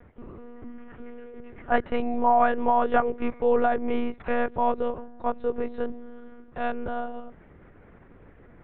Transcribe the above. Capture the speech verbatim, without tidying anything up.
I think more and more young people like me care for the conservation and uh,